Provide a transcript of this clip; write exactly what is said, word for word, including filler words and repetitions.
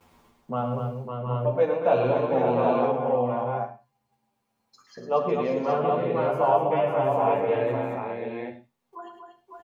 มันมันก็เป็นตั้งแต่เรื่องโปรแล้วเรื่องโปรแล้วว่าเราผิดเองนะที่มาซ้อมแก้ไฟไฟอะไร